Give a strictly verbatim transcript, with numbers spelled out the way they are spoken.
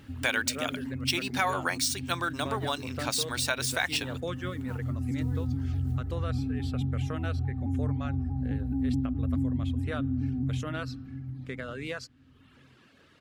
better together. J D Power ranks Sleep Number number one in customer satisfaction. A todas esas personas que conforman esta plataforma social, personas que cada día